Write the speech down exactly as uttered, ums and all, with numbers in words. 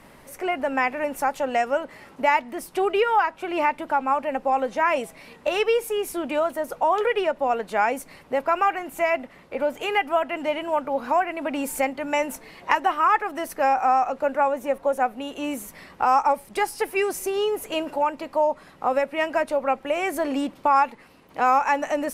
escalate the matter in such a level that the studio actually had to come out and apologize. A B C Studios has already apologized. They've come out and said it was inadvertent. They didn't want to hurt anybody's sentiments. At the heart of this uh, uh, controversy, of course, Avni, is uh, of just a few scenes in Quantico uh, where Priyanka Chopra plays a lead part, uh, and, and this